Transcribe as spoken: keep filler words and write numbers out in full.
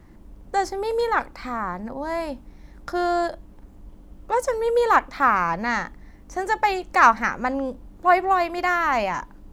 แต่ฉันไม่มีหลักฐานเว้ยคือว่าฉันไม่มีหลักฐานอ่ะฉันจะไปกล่าวหามันพลอยๆไม่ได้อ่ะ